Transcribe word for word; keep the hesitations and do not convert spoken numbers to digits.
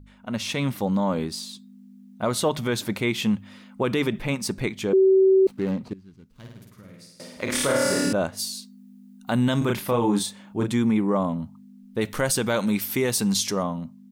and a shameful noise. Our sort of versification, where David paints a picture of experiences as a type of Christ, expresses it thus: unnumbered foes would do me wrong, they press about me fierce and strong.